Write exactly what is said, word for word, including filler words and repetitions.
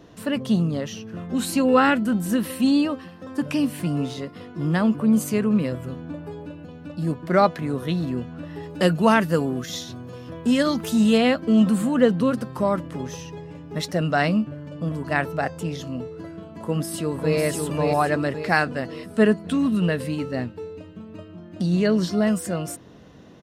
fraquinhas, o seu ar de desafio de quem finge não conhecer o medo. E o próprio rio aguarda-os, ele que é um devorador de corpos, mas também um lugar de batismo, como se houvesse, como se houvesse uma hora houvesse. marcada para tudo na vida. E eles lançam-se